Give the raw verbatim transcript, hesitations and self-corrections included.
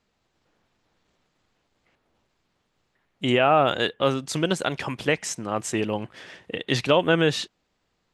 Ja, äh, also zumindest an komplexen Erzählungen. Ich glaube nämlich,